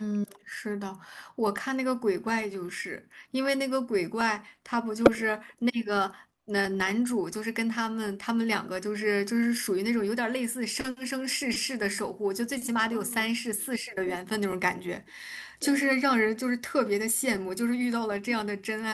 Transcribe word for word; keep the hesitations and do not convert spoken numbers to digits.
嗯，是的，我看那个鬼怪，就是因为那个鬼怪，他不就是那个那男主，就是跟他们他们两个就是就是属于那种有点类似生生世世的守护，就最起码得有三世四世的缘分那种感觉，就是让人就是特别的羡慕，就是遇到了这样的真爱。